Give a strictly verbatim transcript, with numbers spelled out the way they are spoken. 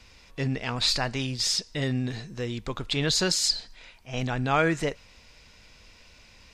in our studies in the book of Genesis, and I know that